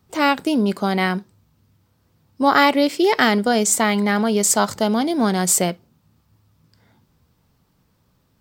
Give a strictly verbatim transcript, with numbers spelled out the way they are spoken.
تقدیم می‌کنم. معرفی انواع سنگنمای ساختمان مناسب.